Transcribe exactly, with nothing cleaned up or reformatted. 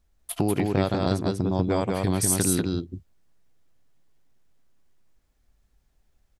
أسطوري فعلا، أثبت إن هو بيعرف يمثل.